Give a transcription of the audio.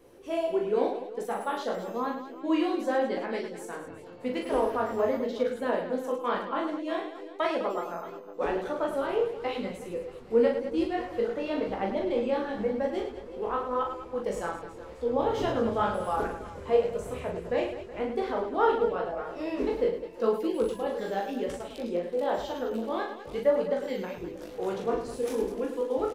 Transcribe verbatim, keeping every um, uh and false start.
واليوم تسعة عشر رمضان هو يوم زايد للعمل الإنساني في ذكرى وفاة والدنا الشيخ زايد بن سلطان آل نهيان طيب الله ثراه. وعلى خطى زايد احنا نسير ونبتدي به في القيم اللي علمنا اياها من بذل وعطاء وتسامح. طوال شهر رمضان المبارك هيئة الصحة بالبيت عندها وايد مبادرات مثل توفير وجبات غذائية صحية خلال شهر رمضان لذوي الدخل المحدود ووجبات السحور والفطور